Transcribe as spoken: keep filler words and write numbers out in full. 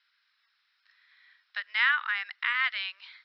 But now I am adding